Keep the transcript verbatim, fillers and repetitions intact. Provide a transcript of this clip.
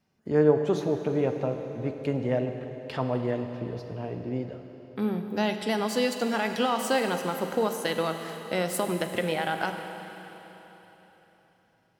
Det är ju också svårt att veta vilken hjälp kan vara hjälp för just den här individen. Mm, verkligen. Och så just de här glasögonen som man får på sig då eh, som deprimerad. Att